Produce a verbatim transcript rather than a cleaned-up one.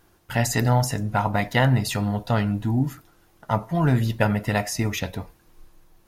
Précédant cette barbacane et surmontant une douve, un pont-levis permettait l'accès au château.